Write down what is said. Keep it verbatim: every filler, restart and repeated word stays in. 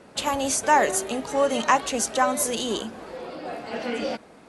Chinese stars, including actress Zhang Ziyi.